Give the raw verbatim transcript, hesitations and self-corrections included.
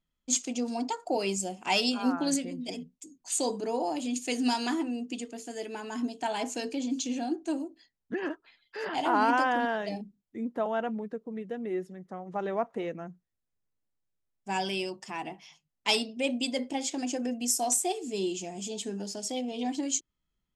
A gente pediu muita coisa. Aí, Ah, inclusive, entendi. de- sobrou, a gente fez uma marmita, pediu para fazer uma marmita lá e foi o que a gente jantou. Era muita Ah, comida. então era muita comida mesmo, então valeu a pena. Valeu, cara. Aí, bebida, praticamente eu bebi só cerveja. A gente bebeu só cerveja, mas também